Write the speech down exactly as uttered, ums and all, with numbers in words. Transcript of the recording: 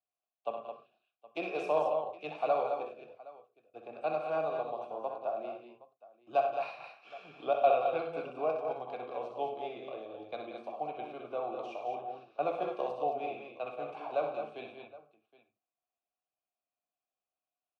طب ايه الاثاره، ايه الحلاوه في كده؟ لكن انا فعلا لما اتفرجت عليه، لا لا لا انا فهمت دلوقتي هم كانوا بيقصدوهم ايه، يعني كانوا بينصحوني بالفيلم ده ويرشحوا لي، انا فهمت قصدهم ايه، انا فهمت حلاوه الفيلم.